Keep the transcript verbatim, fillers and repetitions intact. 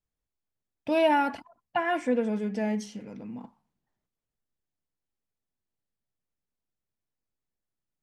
对呀，他大学的时候就在一起了的嘛。